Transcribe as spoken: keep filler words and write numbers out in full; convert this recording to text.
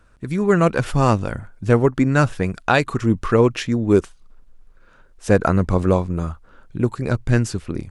If you were not a father, there would be nothing I could reproach you with, said Anna Pavlovna, looking up pensively.